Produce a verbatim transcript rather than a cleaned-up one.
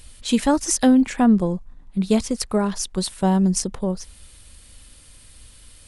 She felt its own tremble, and yet its grasp was firm and supportive.